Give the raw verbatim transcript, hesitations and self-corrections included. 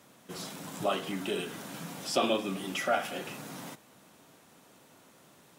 like you did, some of them in traffic.